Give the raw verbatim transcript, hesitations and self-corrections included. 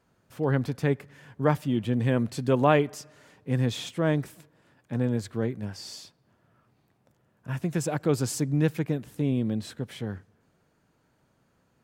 for him, to take refuge in him, to delight in his strength and in his greatness. And I think this echoes a significant theme in Scripture.